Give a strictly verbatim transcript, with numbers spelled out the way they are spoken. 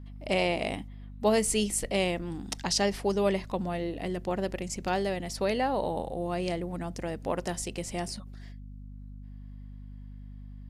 Eh, ¿Vos decís, eh, allá el fútbol es como el, el deporte principal de Venezuela o, o hay algún otro deporte así que sea su...